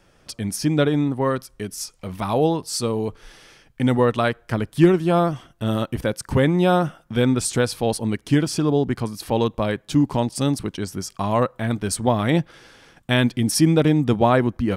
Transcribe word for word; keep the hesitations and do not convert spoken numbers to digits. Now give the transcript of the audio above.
In Sindarin words, it's a vowel. So in a word like Kalekirja, uh, if that's Quenya, then the stress falls on the kir syllable because it's followed by two consonants, which is this R and this Y. And in Sindarin, the Y would be a